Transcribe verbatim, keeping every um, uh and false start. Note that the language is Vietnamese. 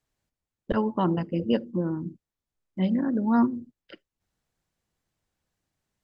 đâu còn là cái việc ờ, đấy nữa đúng không?